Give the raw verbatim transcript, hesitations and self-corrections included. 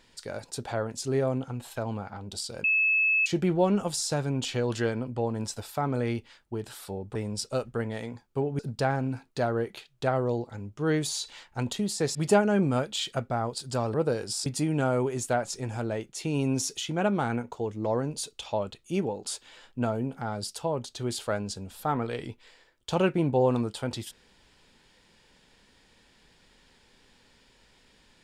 to parents Leon and Thelma Anderson. She'd be one of seven children born into the family with four Bean's upbringing. But with Dan, Derek, Daryl and Bruce and two sisters, we don't know much about Darla's brothers. We do know is that in her late teens, she met a man called Lawrence Todd Ewalt, known as Todd to his friends and family. Todd had been born on the twentieth